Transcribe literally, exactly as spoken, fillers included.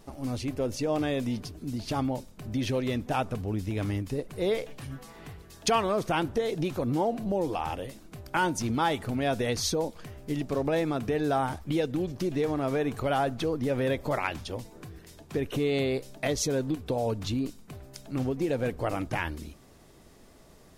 una situazione diciamo disorientata politicamente, e ciò nonostante dico non mollare, anzi mai come adesso il problema della gli adulti devono avere il coraggio di avere coraggio, perché essere adulto oggi non vuol dire avere quaranta anni.